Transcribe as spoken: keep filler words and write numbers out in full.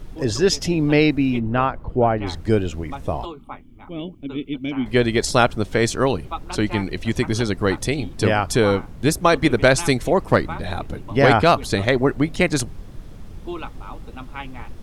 is this team maybe not quite as good as we thought? Well, it may be good to get slapped in the face early, so you can, if you think this is a great team, to, yeah. to this might be the best thing for Creighton to happen. Yeah. Wake up, say, hey, we're, we can't just